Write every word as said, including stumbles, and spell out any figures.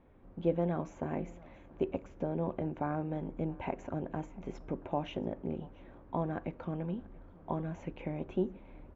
Given our size, the external environment impacts on us disproportionately, on our economy, on our security,